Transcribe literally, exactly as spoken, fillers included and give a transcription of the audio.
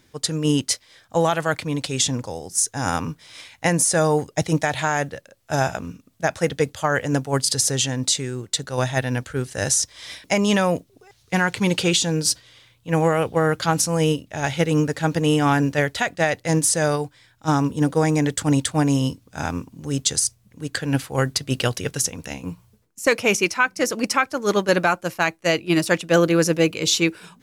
to meet a lot of our communication goals. Um, and so I think that had um, that played a big part in the board's decision to to go ahead and approve this. And, you know, in our communications, you know, we're we're constantly uh, hitting the company on their tech debt. And so, um, you know, going into twenty twenty, um, we just we couldn't afford to be guilty of the same thing. So, Casey, talk to us. We talked a little bit about the fact that, you know, searchability was a big issue.